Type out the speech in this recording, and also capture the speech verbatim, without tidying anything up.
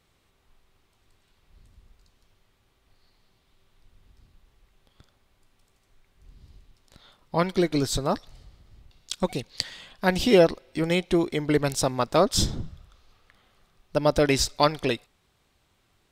On click listener. Okay, and here you need to implement some methods. The method is on click.